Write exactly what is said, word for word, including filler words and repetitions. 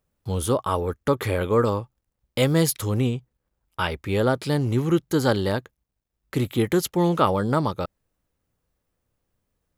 म्हजो आवडटो खेळगडो M. S. Dhoni I. P. L. तल्यान निवृत्त जाल्ल्याक क्रिकेटच पळोवंक आवडना म्हाका.